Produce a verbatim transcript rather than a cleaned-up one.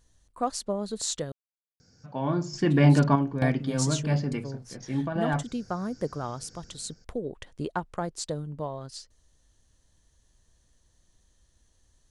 Crossbars of stone कौन से bank account को ऐड किया हुआ कैसे देख सकते हैं? सिंपल है, आप not to divide the glass but to support the upright stone bars.